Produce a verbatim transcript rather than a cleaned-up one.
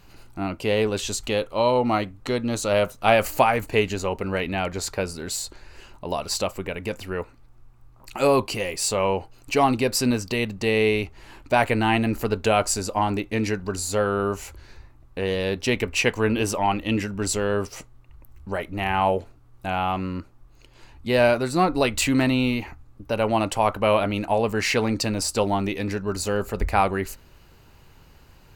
Okay, let's just get, oh my goodness, I have I have five pages open right now just because there's a lot of stuff we got to get through. Okay, so John Gibson is day-to-day. Vaakanainen for the Ducks is on the injured reserve. Uh, Jacob Chychrun is on injured reserve right now. Um, yeah, there's not like too many that I want to talk about. I mean, Oliver Kylington is still on the injured reserve for the Calgary